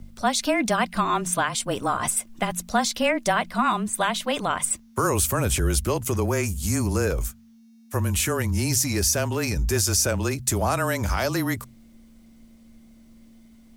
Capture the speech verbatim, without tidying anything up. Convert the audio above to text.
PlushCare.com slash weight loss. That's PlushCare.com slash weight loss. Burrow's furniture is built for the way you live. From ensuring easy assembly and disassembly to honoring highly required...